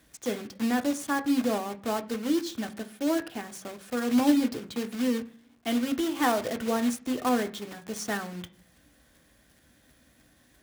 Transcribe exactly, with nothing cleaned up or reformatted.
instant, another sudden roar brought the region of the forecastle for a moment into view, and we beheld at once the origin of the sound.